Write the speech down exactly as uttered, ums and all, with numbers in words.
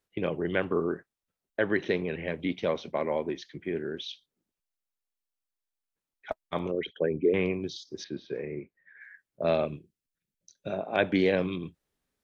you know, remember everything and have details about all these computers. Commodore's playing games. This is a um, uh, I B M